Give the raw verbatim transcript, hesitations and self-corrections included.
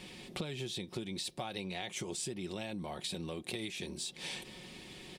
Pleasures including spotting actual city landmarks and locations,